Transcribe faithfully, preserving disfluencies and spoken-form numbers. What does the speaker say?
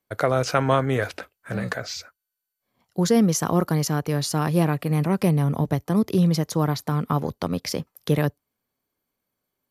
aika lailla samaa mieltä hänen kanssaan. Useimmissa organisaatioissa hierarkinen rakenne on opettanut ihmiset suorastaan avuttomiksi, kirjoittaa